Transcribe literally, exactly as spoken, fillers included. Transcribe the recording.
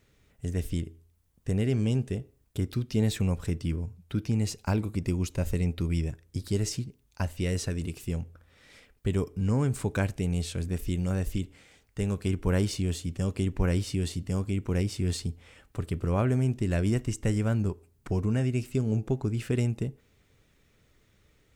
Es decir, tener en mente que tú tienes un objetivo, tú tienes algo que te gusta hacer en tu vida y quieres ir hacia esa dirección. Pero no enfocarte en eso, es decir, no decir tengo que ir por ahí sí o sí, tengo que ir por ahí sí o sí, tengo que ir por ahí sí o sí, porque probablemente la vida te está llevando por una dirección un poco diferente